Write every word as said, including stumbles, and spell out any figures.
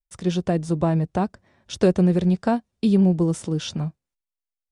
скрежетать зубами так, что это наверняка и ему было слышно.